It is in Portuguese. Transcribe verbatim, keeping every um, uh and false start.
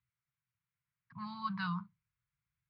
Tudo.